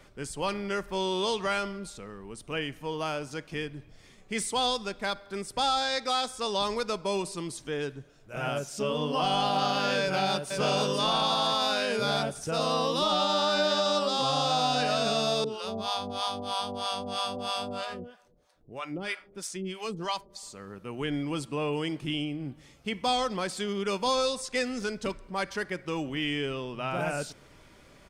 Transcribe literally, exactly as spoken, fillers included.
This wonderful old ram, sir, was playful as a kid. He swallowed the captain's spyglass along with the bosun's fid. That's a lie, that's a lie, that's a lie, a lie, a lie. One night the sea was rough, sir, the wind was blowing keen. He borrowed my suit of oilskins and took my trick at the wheel. That's...